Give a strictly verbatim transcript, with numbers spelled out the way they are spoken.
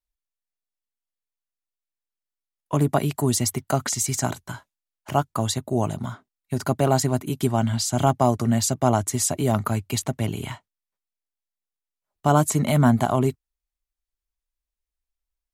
Olipa ikuisesti kaksi sisarta, rakkaus ja kuolema, jotka pelasivat ikivanhassa rapautuneessa palatsissa iankaikkista peliä. Palatsin emäntä oli